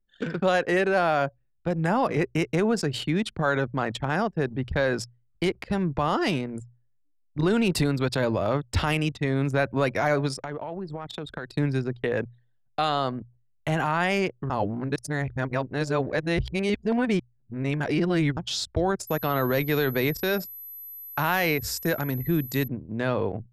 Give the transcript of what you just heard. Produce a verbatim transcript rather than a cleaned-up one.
But it, uh, but no, it, it, it was a huge part of my childhood because it combines Looney Tunes, which I love, Tiny Toons, that like I was, I always watched those cartoons as a kid. Um, and I, oh, you watch sports like on a regular basis. I still, I mean, who didn't know